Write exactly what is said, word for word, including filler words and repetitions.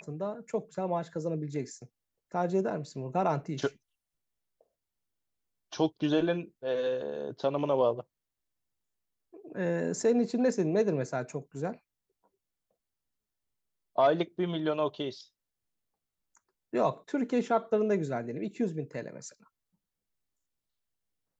altında çok güzel maaş kazanabileceksin. Tercih eder misin bu? Garanti iş. Çok, çok güzelin e, tanımına bağlı. E, senin için ne senin? Nedir mesela çok güzel? Aylık bir milyona okeyiz. Yok. Türkiye şartlarında güzel diyelim. iki yüz bin T L mesela.